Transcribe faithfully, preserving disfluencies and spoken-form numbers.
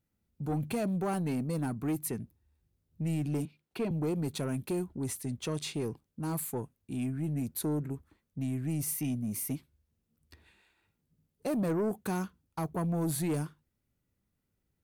bụ nke mbụ a na-eme na Britain niile kemgbe emechara nke Winston Churchill n'afọ iri na itoolu na iri isii na ise. E mere ụka akwamozu ya